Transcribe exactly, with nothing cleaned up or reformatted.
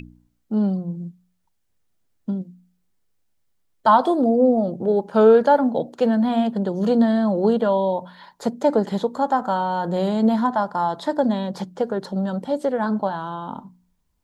음, 음. 나도 뭐, 뭐, 별다른 거 없기는 해. 근데 우리는 오히려 재택을 계속 하다가, 내내 하다가, 최근에 재택을 전면 폐지를 한 거야.